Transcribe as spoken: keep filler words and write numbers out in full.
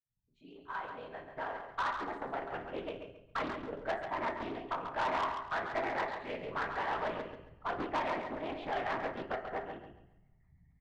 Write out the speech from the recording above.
जी आईने नंतर आत्मसमर्पण केले आणि तुर्कस्थानातील अंकारा आंतरराष्ट्रीय विमानतळावरील अधिकाऱ्यांपुढे शरणागती पत्करली.